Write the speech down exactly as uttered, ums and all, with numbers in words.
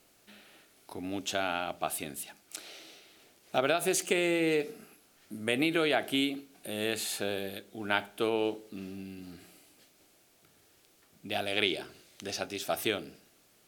con mucha paciencia. La verdad es que venir hoy aquí es eh, un acto mmm, de alegría, de satisfacción,